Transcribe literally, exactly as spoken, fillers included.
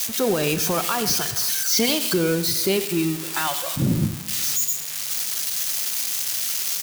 The way for Iceland's Scenic Girls debut album.